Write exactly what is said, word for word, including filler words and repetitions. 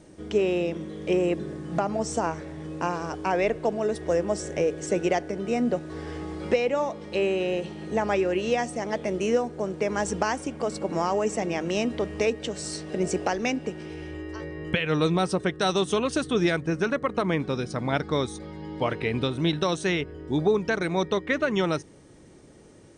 que eh, vamos a, a, a ver cómo los podemos eh, seguir atendiendo. Pero eh, la mayoría se han atendido con temas básicos como agua y saneamiento, techos principalmente. Pero los más afectados son los estudiantes del departamento de San Marcos, porque en dos mil doce hubo un terremoto que dañó las